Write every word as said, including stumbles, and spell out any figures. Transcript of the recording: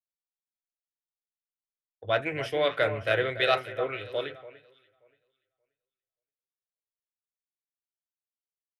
وبعدين مش هو كان تقريبًا بيلعب في الدوري الإيطالي؟